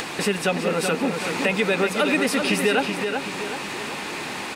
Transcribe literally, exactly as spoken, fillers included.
यसरी जम्प गर्न सक्छौँ। Thank you very much. अलिकति यसो खिच्दिएर